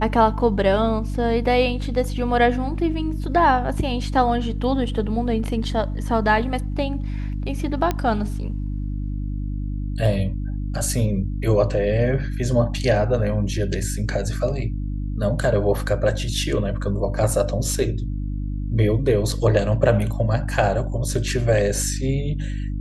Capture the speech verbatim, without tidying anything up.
aquela cobrança. E daí a gente decidiu morar junto e vir estudar. Assim, a gente tá longe de tudo, de todo mundo, a gente sente saudade, mas tem, tem sido bacana, assim. É, assim, eu até fiz uma piada, né, um dia desses em casa e falei: não, cara, eu vou ficar pra titio, né, porque eu não vou casar tão cedo. Meu Deus, olharam pra mim com uma cara como se eu tivesse